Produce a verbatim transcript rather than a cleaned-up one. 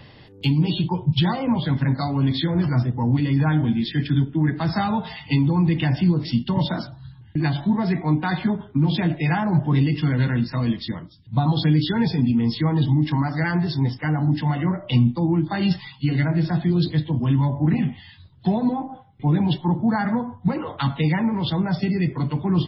En México ya hemos enfrentado elecciones, las de Coahuila e Hidalgo el dieciocho de octubre pasado, en donde que han sido exitosas. Las curvas de contagio no se alteraron por el hecho de haber realizado elecciones. Vamos a elecciones en dimensiones mucho más grandes, en escala mucho mayor en todo el país, y el gran desafío es que esto vuelva a ocurrir. ¿Cómo podemos procurarlo? Bueno, apegándonos a una serie de protocolos